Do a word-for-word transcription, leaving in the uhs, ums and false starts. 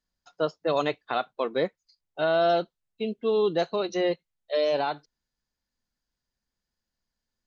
আস্তে আস্তে অনেক খারাপ করবে। আহ কিন্তু দেখো এই যে আহ, রাত